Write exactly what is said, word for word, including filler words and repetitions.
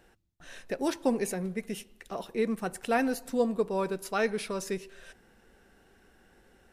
Der Ursprung ist ein wirklich auch ebenfalls kleines Turmgebäude, zweigeschossig.